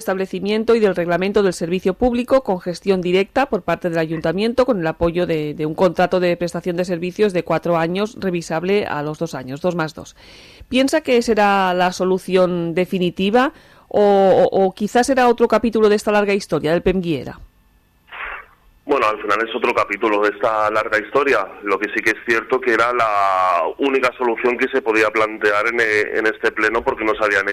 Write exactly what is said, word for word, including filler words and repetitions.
establecimiento y del reglamento del servicio público con gestión directa por parte del ayuntamiento con el apoyo de, de un contrato de prestación de servicios de cuatro años revisable a los dos años, dos más dos. ¿Piensa que será la solución definitiva o, o, o quizás será otro capítulo de esta larga historia del PEMGUIERA? Bueno, al final es otro capítulo de esta larga historia. Lo que sí que es cierto que era la única solución que se podía plantear en, en este pleno porque no se habían